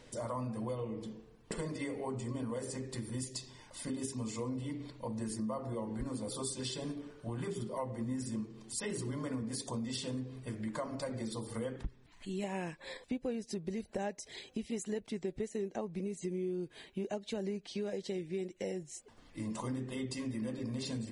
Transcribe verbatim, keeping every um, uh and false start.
around the world. twenty-year-old human rights activist Phyllis Muzongi of the Zimbabwe Albinos Association, who lives with albinism, says women with this condition have become targets of rape. Yeah, people used to believe that if you slept with a person with albinism, you, you actually cure H I V and AIDS. In twenty eighteen, the United Nations